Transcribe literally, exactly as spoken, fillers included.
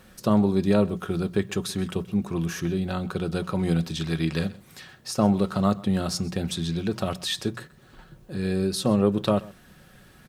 İstanbul ve Diyarbakır'da pek çok sivil toplum kuruluşuyla, yine Ankara'da kamu yöneticileriyle, İstanbul'da kanaat dünyasının temsilcileriyle tartıştık. Ee, sonra bu tartışmalar